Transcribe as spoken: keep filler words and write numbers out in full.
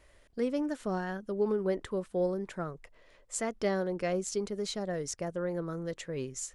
Leaving the fire, the woman went to a fallen trunk, sat down and gazed into the shadows gathering among the trees.